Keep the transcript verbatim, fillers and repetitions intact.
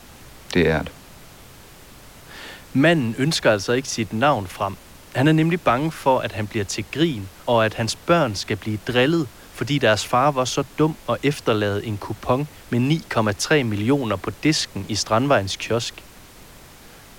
Det er det. Manden ønsker altså ikke sit navn frem. Han er nemlig bange for, at han bliver til grin, og at hans børn skal blive drillet, fordi deres far var så dum at efterlade en kupon med ni komma tre millioner på disken i Strandvejens kiosk.